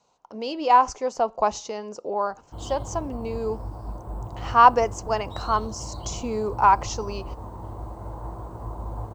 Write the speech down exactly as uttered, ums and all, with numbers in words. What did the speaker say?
maybe ask yourself questions or set some new habits when it comes to actually